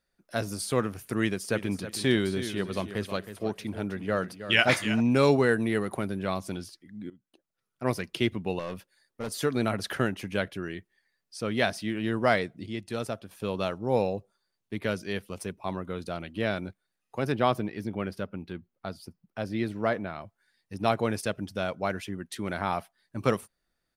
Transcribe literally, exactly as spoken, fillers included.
as the sort of three that stepped into two this year, was on pace for like fourteen hundred yards. Yeah, that's yeah. nowhere near what Quentin Johnston is, I don't want to say capable of, but it's certainly not his current trajectory. So yes, you, you're right. He does have to fill that role, because if, let's say, Palmer goes down again, Quentin Johnston isn't going to step into, as as he is right now, is not going to step into that wide receiver two and a half and put up